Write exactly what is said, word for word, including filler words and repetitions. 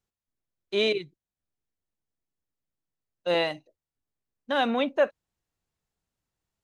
E é, não, é muita